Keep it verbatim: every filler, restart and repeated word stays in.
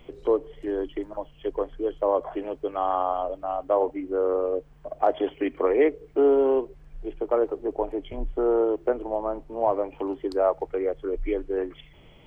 toți cei nouăsprezece consilieri s-au abținut în a, în a da o viză acestui proiect. Este care de consecință, pentru moment nu avem soluție de a acoperi acele pierderi